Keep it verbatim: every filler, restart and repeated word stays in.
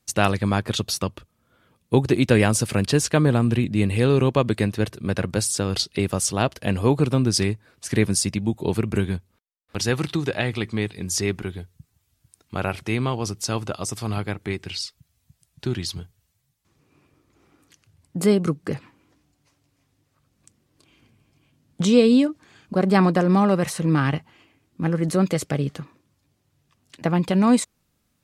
Nederlandstalige makers op stap. Ook de Italiaanse Francesca Melandri, die in heel Europa bekend werd met haar bestsellers Eva slaapt en Hoger dan de zee, schreef een cityboek over Brugge. Maar zij vertoefde eigenlijk meer in Zeebrugge. Maar haar thema was hetzelfde als dat van Hagar Peters. Toerisme. Zeebrugge. G e io guardiamo dal molo verso il mare, ma l'orizzonte è sparito. Davanti a noi